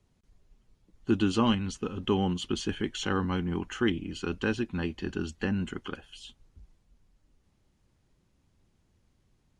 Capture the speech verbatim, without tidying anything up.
The designs that adorn specific ceremonial trees are designated as dendroglyphs.